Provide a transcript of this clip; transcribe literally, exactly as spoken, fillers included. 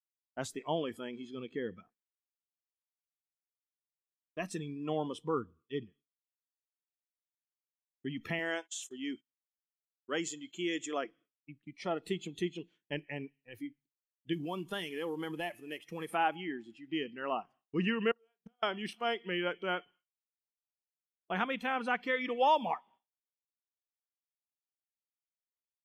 That's the only thing He's going to care about. That's an enormous burden, isn't it? For you parents, for you raising your kids, you're like, you, you try to teach them, teach them, and, and if you do one thing, they'll remember that for the next twenty-five years that you did in their life. Well, you remember that time you spanked me that time. Like how many times I carry you to Walmart?